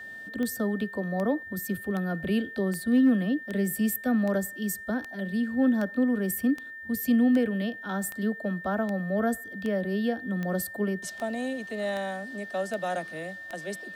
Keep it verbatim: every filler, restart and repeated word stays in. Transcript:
Centro Saúde Komoro, o Sifulang Abril, tozuinho ne, resista moras ispa, rihun hatnulu resin, o si número ne, asliu compara com moras de areia no moras colete. Hispane, e tem a minha causa barraque, às vezes